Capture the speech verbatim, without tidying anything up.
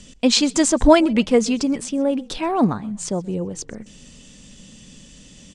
And she's disappointed because you didn't see Lady Caroline, Sylvia whispered.